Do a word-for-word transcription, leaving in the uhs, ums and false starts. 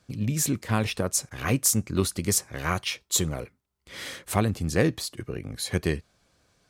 Liesl Karlstadts reizend lustiges Ratschzüngerl. Valentin selbst übrigens hätte